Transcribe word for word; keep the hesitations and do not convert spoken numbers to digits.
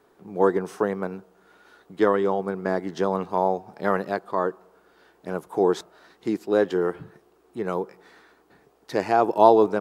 Morgan Freeman, Gary Oldman, Maggie Gyllenhaal, Aaron Eckhart, and of course Heath Ledger. You know, to have all of them